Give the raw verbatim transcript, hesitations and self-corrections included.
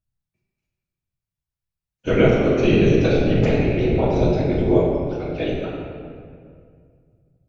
De leur côté, les États-Unis mènent également des attaques de drones contre Al-Qaïda.